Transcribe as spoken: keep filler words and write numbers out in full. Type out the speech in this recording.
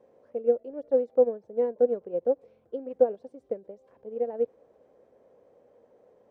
Evangelio, y nuestro obispo Monseñor Antonio Prieto invitó a los asistentes a pedir a la Virgen